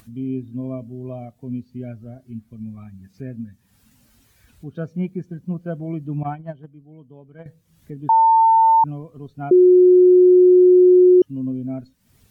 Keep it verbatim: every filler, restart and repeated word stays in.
by znova була комісія за інформування. Седме. Учасники стретнуття були думання, що би було добре, keď by руснацьку новинарську